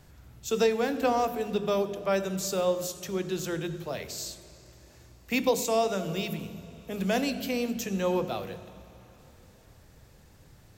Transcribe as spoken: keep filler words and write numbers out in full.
So they went off in the boat by themselves to a deserted place. People saw them leaving, and many came to know about it.